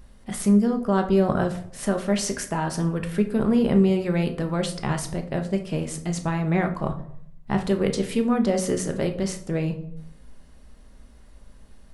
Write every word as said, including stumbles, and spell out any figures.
A single globule of sulfur six thousand would frequently ameliorate the worst aspect of the case as by a miracle, after which a few more doses of APIS three